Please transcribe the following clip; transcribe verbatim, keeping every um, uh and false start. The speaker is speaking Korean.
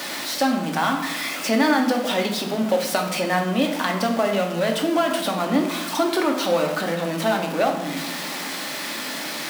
수장입니다. 재난안전관리기본법상 재난 및 안전관리 업무의 총괄 조정하는 컨트롤 타워 역할을 하는 사람이고요.